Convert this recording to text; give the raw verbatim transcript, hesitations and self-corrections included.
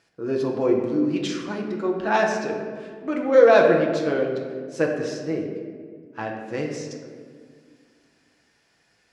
Little Boy Blue, he tried to go past him, but wherever he turned, sat the snake and faced him.